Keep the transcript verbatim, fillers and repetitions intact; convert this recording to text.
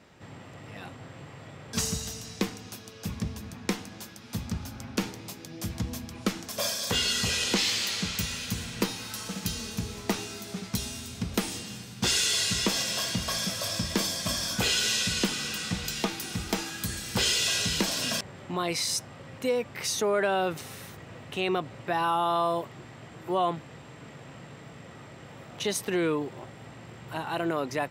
My stick sort of came about, well, just through, I don't know exactly